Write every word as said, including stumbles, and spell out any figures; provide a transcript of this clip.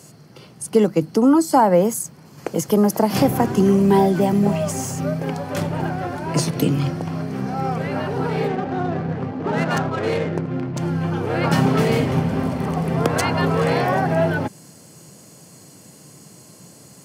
Es que lo que tú no sabes es que nuestra jefa tiene un mal de amores. Eso tiene.